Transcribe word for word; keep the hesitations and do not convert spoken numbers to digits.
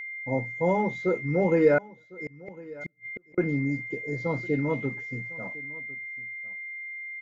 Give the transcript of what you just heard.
En France, Montréal est toponymique, essentiellement occitan.